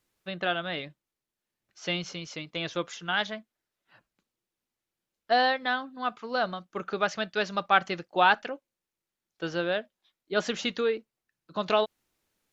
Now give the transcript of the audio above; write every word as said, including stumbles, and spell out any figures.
Vou entrar a meio. Sim, sim, sim. Tem a sua personagem. Uh, não, não há problema. Porque basicamente tu és uma party de quatro. Estás a ver? E ele substitui. Controla